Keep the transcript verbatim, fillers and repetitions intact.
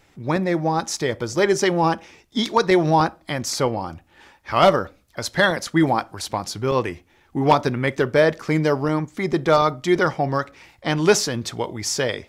when they want, stay up as late as they want, eat what they want, and so on. However, as parents, we want responsibility. We want them to make their bed, clean their room, feed the dog, do their homework, and listen to what we say.